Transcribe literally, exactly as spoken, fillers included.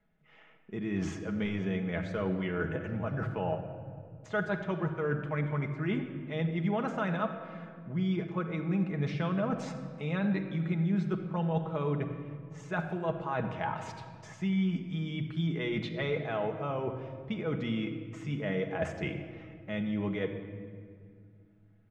It is amazing. They are so weird and wonderful. It starts October third, twenty twenty-three. And if you want to sign up, we put a link in the show notes, and you can use the promo code CEPHALOPODCAST. C E P H A L O P O D C A S T. And you will get